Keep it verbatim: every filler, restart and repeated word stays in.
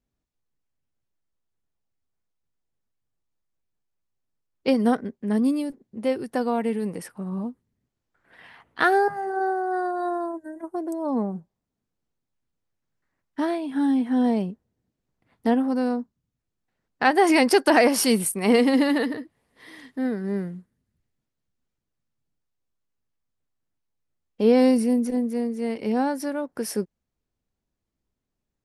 え、な、何にで疑われるんですか？あー、なるほど。はいはいはい。なるほど。あ、確かにちょっと怪しいですね。うんうん。えー、全然全然。エアーズロックス